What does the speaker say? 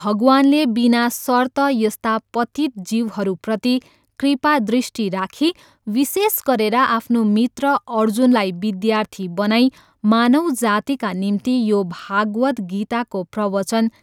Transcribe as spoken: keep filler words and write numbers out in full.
भगवानले बिना सर्त यस्ता पतित जीवहरूप्रति कृपादृष्टि राखी विशेष गरेर आफ्नो मित्र अर्जुनलाई विद्यार्थी बनाई मानव जातिका निम्ति यो भागवद् गीताको प्रवचन